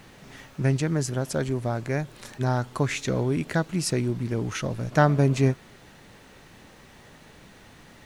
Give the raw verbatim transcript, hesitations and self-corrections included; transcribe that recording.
Będziemy zwracać uwagę na kościoły i kaplice jubileuszowe. Tam będzie